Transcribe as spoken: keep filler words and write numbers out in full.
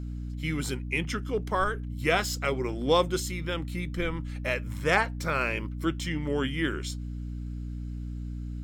He was an integral part. Yes, I would have loved to see them keep him at that time for two more years.